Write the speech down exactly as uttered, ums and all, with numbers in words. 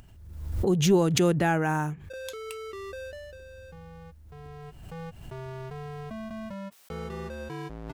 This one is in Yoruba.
Ojú ọjọ́ dára.